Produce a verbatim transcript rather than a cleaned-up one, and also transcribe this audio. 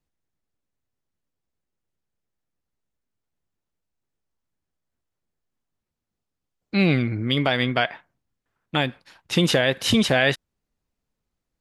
嗯，明白明白。那听起来听起来